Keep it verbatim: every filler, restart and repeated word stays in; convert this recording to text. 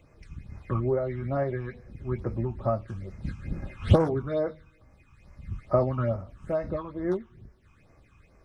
So we are united with the blue continent. So with that, I want to thank all of you.